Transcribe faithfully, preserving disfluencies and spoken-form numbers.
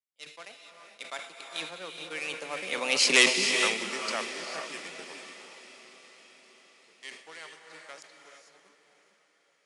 এরপরে এই পাটটিকে এইভাবে ওপেন করে নিতে হবে এবং এই সেলাইটি আঙ্গুলে চাপিয়ে চাপিয়ে দিতে হবে। এরপরে আমাদের যে কাজটি